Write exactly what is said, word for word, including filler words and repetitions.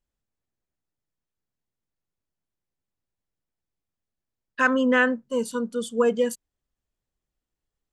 Caminante, son tus huellas.